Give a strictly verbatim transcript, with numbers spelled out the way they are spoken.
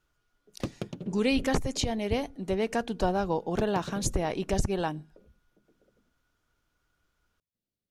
Gure ikastetxean ere debekatuta dago horrela janztea ikasgelan.